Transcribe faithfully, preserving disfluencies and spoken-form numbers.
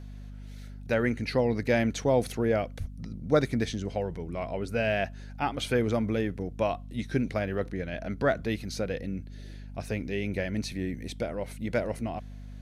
They're in control of the game, twelve three up. The weather conditions were horrible. Like, I was there, atmosphere was unbelievable, but you couldn't play any rugby in it. And Brett Deacon said it in, I think, the in-game interview. It's better off. You're better off not